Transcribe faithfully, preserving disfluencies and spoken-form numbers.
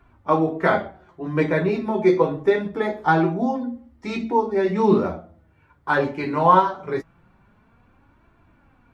a buscar un mecanismo que contemple algún tipo de ayuda al que no ha recibido